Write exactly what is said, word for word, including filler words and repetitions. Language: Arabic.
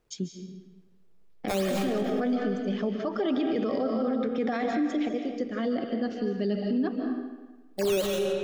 ماشي. آه، ايوه فكرني في المساحه، وبفكر اجيب اضاءات برضو كده، عارفه انت الحاجات اللي بتتعلق كده في البلكونه. ايوه